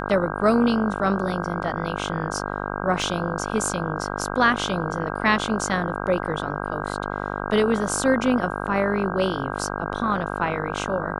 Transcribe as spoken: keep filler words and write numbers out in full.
There were groanings, rumblings, and detonations, rushings, hissings, splashings, and the crashing sound of breakers on the coast. But it was the surging of fiery waves upon a fiery shore.